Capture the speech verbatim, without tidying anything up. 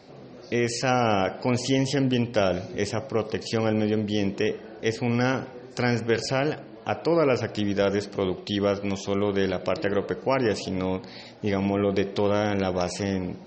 Esa conciencia ambiental, esa protección al medio ambiente es una transversal a todas las actividades productivas, no solo de la parte agropecuaria, sino, digámoslo, de toda la base